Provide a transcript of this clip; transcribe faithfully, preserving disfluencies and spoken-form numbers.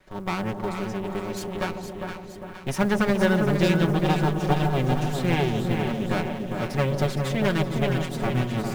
더 많은 것을 생기고 있습니다. 이 산자상행자는 문재인 정부들에서 부동하고 있는 추세에 의존합니다. 지난 이천십칠 년에 국민의힘 사 년이었습니다.